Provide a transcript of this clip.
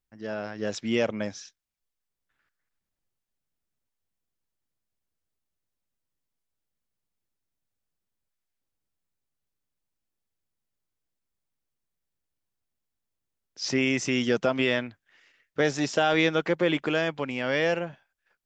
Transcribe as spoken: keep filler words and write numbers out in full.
Ya, ya es viernes. Sí, sí, yo también. Pues sí estaba viendo qué película me ponía a ver,